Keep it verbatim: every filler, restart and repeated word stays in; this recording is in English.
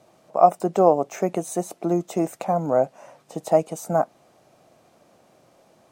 of the door triggers this Bluetooth camera to take a snap.